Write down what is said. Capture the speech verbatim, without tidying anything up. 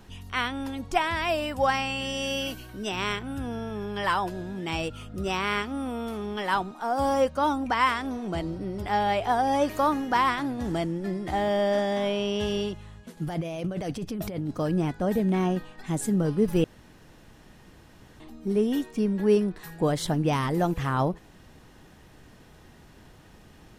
Ăn trái quay nhãn lòng này, nhãn lòng ơi con ban mình ơi, ơi con ban mình ơi. Và để mở đầu cho chương trình Cội Nhạc tối đêm nay, Hà xin mời quý vị Lý Chim Quyên của soạn giả Loan Thảo.